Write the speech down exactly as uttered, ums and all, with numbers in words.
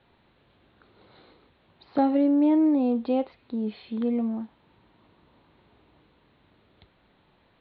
современные детские фильмы